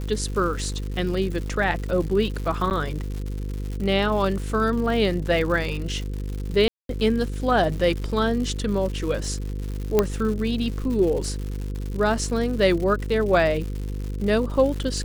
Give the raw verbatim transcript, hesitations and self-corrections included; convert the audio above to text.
dispersed and leave a track oblique behind. Now on firm land they range, then in the flood they plunge tumultuous, or through reedy pools, rustling they work their way, no hole to